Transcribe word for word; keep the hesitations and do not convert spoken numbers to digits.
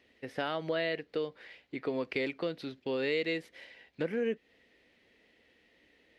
estaba muerto y como que él con sus poderes, no lo